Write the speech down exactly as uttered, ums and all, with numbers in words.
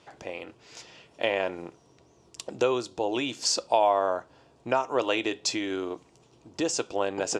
pain. And those beliefs are not related to discipline necessarily.